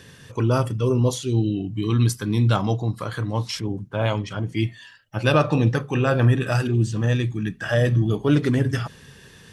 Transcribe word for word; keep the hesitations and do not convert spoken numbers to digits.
كلها في الدوري المصري، وبيقول مستنيين دعمكم في اخر ماتش وبتاع ومش عارف ايه. هتلاقي بقى الكومنتات كلها جماهير الاهلي والزمالك والاتحاد وكل الجماهير دي